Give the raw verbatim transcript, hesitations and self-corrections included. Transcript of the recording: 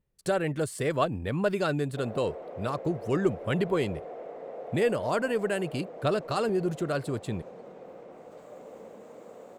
రెస్టారెంట్లో సేవ నెమ్మదిగా అందించడంతో నాకు వొళ్ళు మండిపోయింది. నేను ఆర్డర్ ఇవ్వడానికి కలకాలం ఎదురుచూడాల్సి వచ్చింది.